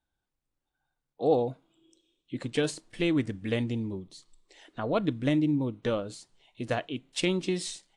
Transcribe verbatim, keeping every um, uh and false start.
Or you could just play with the blending modes. Now what the blending mode does is that it changes